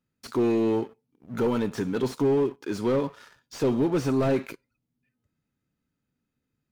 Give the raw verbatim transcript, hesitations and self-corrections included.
school, going into middle school as well. So what was it like